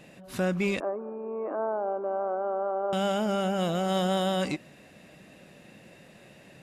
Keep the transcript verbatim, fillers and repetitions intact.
فبأي آلاء